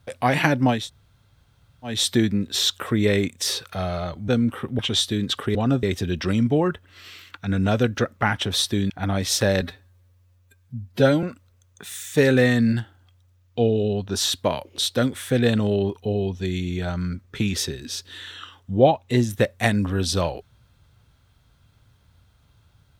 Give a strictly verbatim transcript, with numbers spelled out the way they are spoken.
I had my my students create uh, them watch the students create one of created a dream board, and another dr- batch of students, and I said, don't fill in all the spots, don't fill in all all the um, pieces. What is the end result?